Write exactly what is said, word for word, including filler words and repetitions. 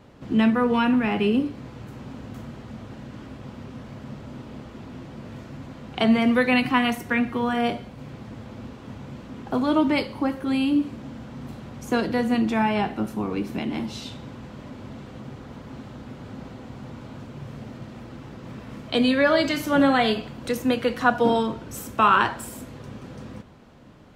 Number one ready. And then we're gonna kind of sprinkle it a little bit quickly so it doesn't dry up before we finish. And you really just wanna like, just make a couple spots.